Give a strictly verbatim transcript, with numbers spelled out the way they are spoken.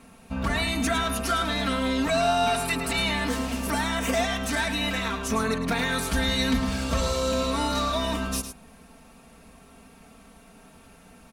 Raindrops drumming on rusty tin, flathead dragging out twenty pound string.